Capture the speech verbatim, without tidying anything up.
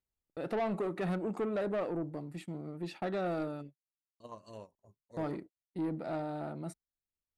طبعا ك- احنا بنقول كل لعيبه اوروبا، مفيش مفيش حاجه. اه اه اه اوروبا. طيب يبقى مثلا